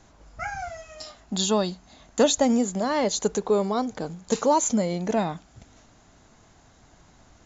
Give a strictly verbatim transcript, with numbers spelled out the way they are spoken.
джой то что не знает что такое манка это классная игра